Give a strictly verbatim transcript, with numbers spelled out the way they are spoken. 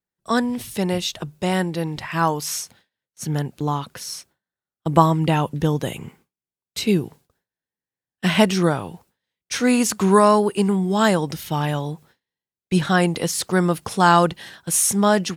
unfinished, abandoned house, cement blocks, a bombed-out building. Two, a hedgerow. Trees grow in wild file. Behind a scrim of cloud, a smudge